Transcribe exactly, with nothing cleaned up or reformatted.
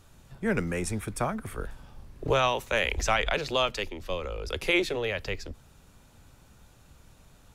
You're an amazing photographer. Well, thanks. I, I just love taking photos. Occasionally, I take some